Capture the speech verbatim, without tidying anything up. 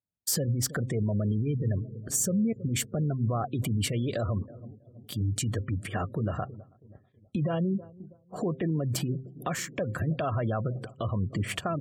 Service कृते मम निवेदनं सम्यक् निष्पन्नं वा इति विषये अहं किञ्चिदपि व्याकुलः। इदानीं होटेल् मध्ये अष्टघण्टाः यावत् अहं तिष्ठामि।